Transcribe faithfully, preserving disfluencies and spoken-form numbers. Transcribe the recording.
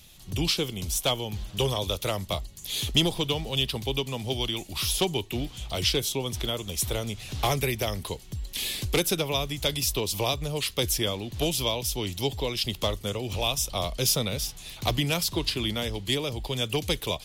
duševným stavom Donalda Trumpa. Mimochodom, o niečom podobnom hovoril už v sobotu aj šéf Slovenskej národnej strany Andrej Danko. Predseda vlády takisto z vládneho špeciálu pozval svojich dvoch koaličných partnerov Hlas a es en es, aby naskočili na jeho bieleho koňa do pekla